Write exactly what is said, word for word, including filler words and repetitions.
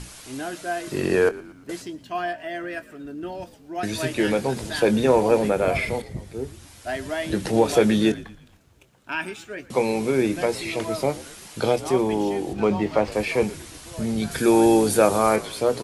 In those days, et euh, this entire area from the north right je sais que maintenant pour s'habiller en vrai on a la chance un peu de pouvoir s'habiller comme on veut et pas si cher que ça grâce au, au mode des fast fashion, Uniqlo, Zara et tout ça.